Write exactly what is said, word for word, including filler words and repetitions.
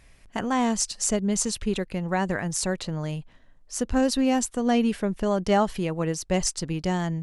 At last, said Missus Peterkin rather uncertainly, "Suppose we ask the lady from Philadelphia what is best to be done."